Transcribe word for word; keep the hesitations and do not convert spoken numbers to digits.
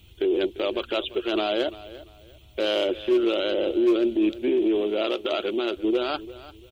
tababarkaas bixinaya sida U N D P iyo wasaaradda arrimaha gudaha